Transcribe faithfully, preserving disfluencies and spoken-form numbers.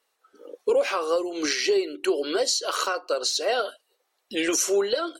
Ruḥeɣ ɣer umejjay n tuɣmas axaṭer sɛiɣ lfula